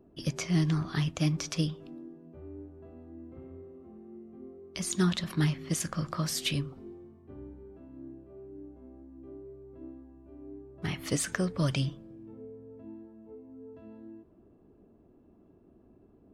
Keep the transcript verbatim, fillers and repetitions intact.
eternal identity is not of my physical costume. My physical body